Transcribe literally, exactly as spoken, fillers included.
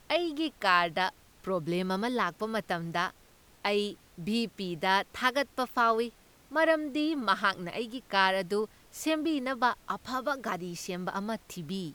ꯑꯩꯒꯤ card problem ꯑꯃ ꯂꯥꯛꯄ ꯃꯇꯝꯗ ꯑꯩ ꯚꯤ. ꯄꯤ. ꯗ ꯊꯥꯒꯠꯄ ꯐꯥꯎꯏ ꯃꯔꯝꯗꯤ ꯃꯍꯥꯛꯅ ꯑꯩꯒꯤ ꯀꯥꯔ ꯑꯗꯨ ꯁꯦꯝꯕꯤꯅꯕ ꯑꯐꯕ ꯒꯥꯔꯤ ꯁꯦꯝꯕ ꯑꯃ ꯊꯤꯕꯤ꯫